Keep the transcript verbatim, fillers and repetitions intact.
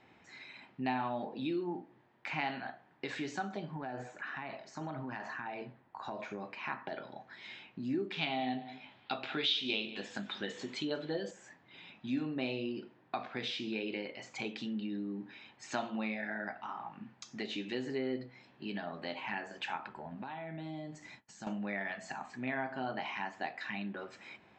Now, you can, if you're something who has high, someone who has high cultural capital, you can appreciate the simplicity of this. You may appreciate it as taking you somewhere um, that you visited, you know, that has a tropical environment, somewhere in South America that has that kind of